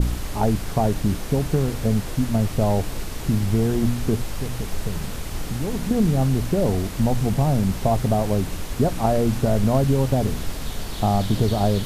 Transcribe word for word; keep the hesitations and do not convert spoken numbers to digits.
I try to filter and keep myself to very specific things. You'll hear me on the show multiple times talk about like, yep, I have no idea what that is. Uh, because I have